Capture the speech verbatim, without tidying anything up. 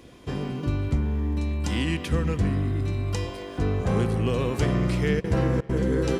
eternally with loving care.